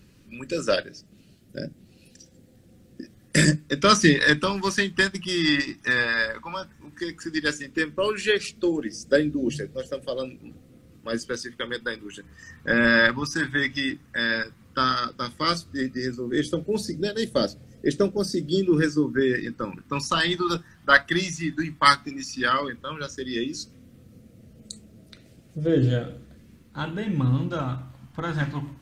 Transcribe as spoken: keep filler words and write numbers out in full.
muitas áreas, né? Então, assim, então você entende que, é, como é, o que você diria assim, tem para os gestores da indústria, nós estamos falando mais especificamente da indústria, é, você vê que é, tá, tá fácil de, de resolver, eles estão conseguindo, não é nem fácil, eles estão conseguindo resolver, então, estão saindo da, da crise do impacto inicial, então já seria isso? Veja, a demanda, por exemplo,